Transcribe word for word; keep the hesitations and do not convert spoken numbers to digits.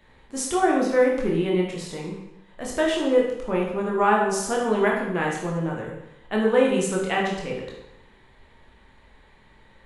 The story was very pretty and interesting, especially at the point when the rivals suddenly recognized one another, and the ladies looked agitated.